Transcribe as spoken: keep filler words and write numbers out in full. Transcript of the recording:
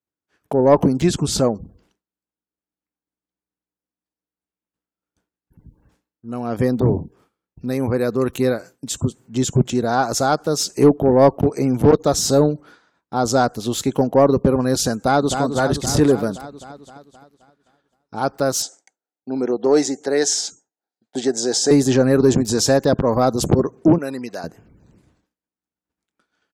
coloco em discussão. Não havendo nenhum vereador queira discutir as atas, eu coloco em votação as atas. Os que concordam permaneçam sentados, os contrários que se levantem. Atas número dois e três, do dia dezesseis de janeiro de dois mil e dezessete, aprovadas por unanimidade.